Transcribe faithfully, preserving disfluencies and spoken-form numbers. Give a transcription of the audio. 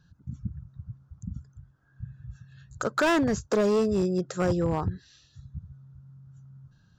Какая настроение не твое.